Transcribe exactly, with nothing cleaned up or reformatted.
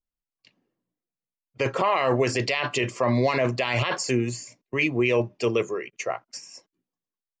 The car was adapted from one of Daihatsu's three-wheeled delivery trucks.